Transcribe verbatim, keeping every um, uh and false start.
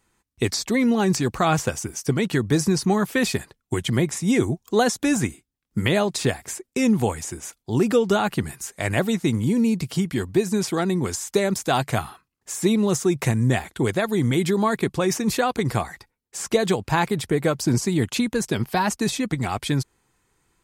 It streamlines your processes to make your business more efficient, which makes you less busy. Mail checks, invoices, legal documents, and everything you need to keep your business running with Stamps dot com. Seamlessly connect with every major marketplace and shopping cart. Schedule package pickups and see your cheapest and fastest shipping options.